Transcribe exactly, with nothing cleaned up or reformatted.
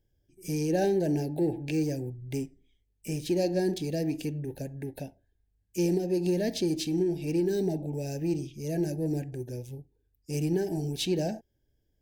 era nga nago geeyawudde ekiraga nti erabika eddukadduka. Emabega era kye kimu erina amagulu abiri era nago maddugavu, erina omukira